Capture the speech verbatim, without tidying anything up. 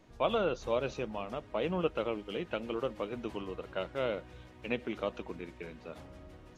பல சுவாரஸ்யமான பயனுள்ள தகவல்களை தங்களுடன் பகிர்ந்து கொள்வதற்காக இணைப்பில் காத்துக் கொண்டிருக்கிறேன் சார்.